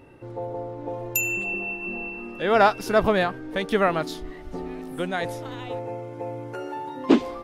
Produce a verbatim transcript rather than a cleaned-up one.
Et voilà, c'est la première. Thank you very much. Good night.